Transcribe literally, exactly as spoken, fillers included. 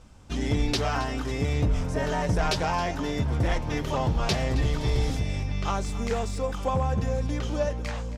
Grinding, Celeste guide me, protect me from my enemies. As we hustle for our daily bread,